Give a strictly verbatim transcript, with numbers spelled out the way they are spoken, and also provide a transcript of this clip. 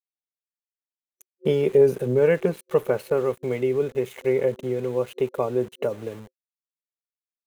He is Emeritus Professor of Medieval History at University College Dublin.